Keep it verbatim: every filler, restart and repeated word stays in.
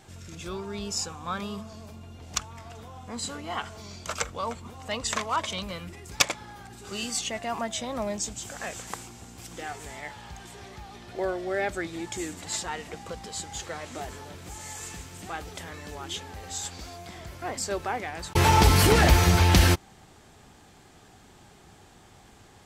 jewelry, some money. And so yeah, well, thanks for watching, and please check out my channel and subscribe down there, or wherever YouTube decided to put the subscribe button by the time you're watching this. Alright, so bye guys.